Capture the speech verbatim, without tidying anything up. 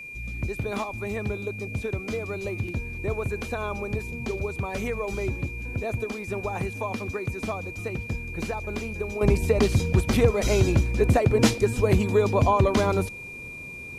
It's been hard for him to look into the mirror lately. There was a time when this was my hero, maybe. That's the reason why his fall from grace is hard to take. Cause I believed him when he said it was pure, ain't he? The type of nigga swear he real, but all around us